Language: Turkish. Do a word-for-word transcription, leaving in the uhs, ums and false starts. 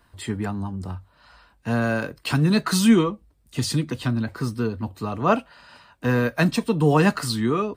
atıyor bir anlamda. Ee, kendine kızıyor. Kesinlikle kendine kızdığı noktalar var. Ee, en çok da doğaya kızıyor.